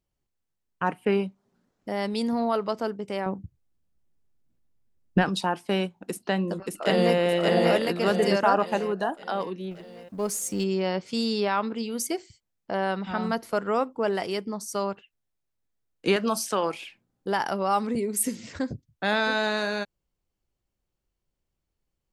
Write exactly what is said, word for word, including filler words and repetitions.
عارفاه. آه مين هو البطل بتاعه؟ لا مش عارفاه، طب استني اقول لك آه اقول لك الواد اللي شعره الاختيارات. حلو ده، اه قوليلي. بصي، آه، في عمرو يوسف، آه اه محمد فراج، ولا اياد نصار؟ اياد نصار. لا، هو عمرو يوسف. آه